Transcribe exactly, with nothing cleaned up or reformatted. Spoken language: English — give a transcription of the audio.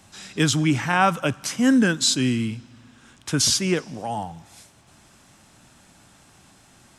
is we have a tendency to see it wrong.